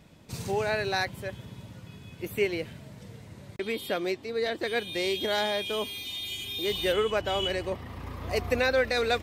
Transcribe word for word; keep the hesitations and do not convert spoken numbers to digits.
पूरा रिलैक्स है, इसीलिए भी समिति बाजार से अगर देख रहा है तो ये ज़रूर बताओ मेरे को। इतना तो डेवलप